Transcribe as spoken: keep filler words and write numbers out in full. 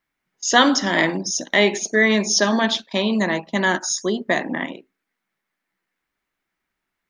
Sometimes I experience so much pain that I cannot sleep at night.